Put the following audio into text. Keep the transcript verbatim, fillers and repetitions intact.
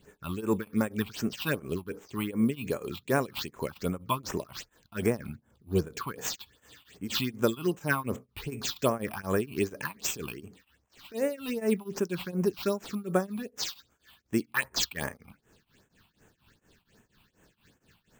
a little bit Magnificent Seven, a little bit Three Amigos, Galaxy Quest, and A Bug's Life, again with a twist. You see, the little town of Pigsty Alley is actually fairly able to defend itself from the bandits. The Axe Gang.